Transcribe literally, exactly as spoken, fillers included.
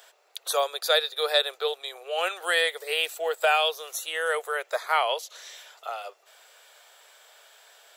So I'm excited to go ahead and build me one rig of A four thousands here over at the house. Uh,